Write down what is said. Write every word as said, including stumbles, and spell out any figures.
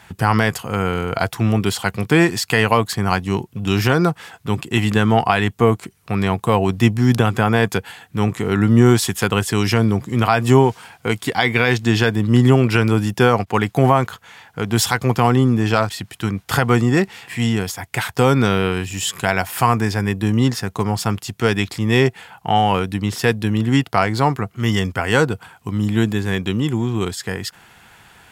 permettre euh, à tout le monde de se raconter. Skyrock, c'est une radio de jeunes. Donc, évidemment, à l'époque, on est encore au début d'Internet. Donc, euh, le mieux, c'est de s'adresser aux jeunes. Donc, une radio euh, qui agrège déjà des millions de jeunes auditeurs pour les convaincre euh, de se raconter en ligne, déjà, c'est plutôt une très bonne idée. Puis, euh, ça cartonne euh, jusqu'à la fin des années deux mille. Ça commence un petit peu à décliner en euh, deux mille sept deux mille huit, par exemple. Mais il y a une période, au milieu des années deux mille, où euh, Sky...